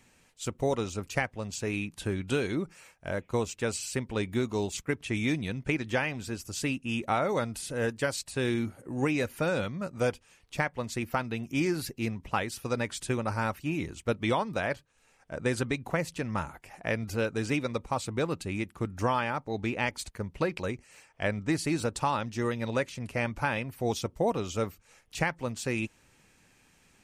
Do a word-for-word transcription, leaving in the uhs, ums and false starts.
supporters of chaplaincy to do. Uh, of course, just simply Google Scripture Union. Peter James is the C E O, and uh, just to reaffirm that chaplaincy funding is in place for the next two and a half years. But beyond that, uh, there's a big question mark, and uh, there's even the possibility it could dry up or be axed completely. And this is a time during an election campaign for supporters of chaplaincy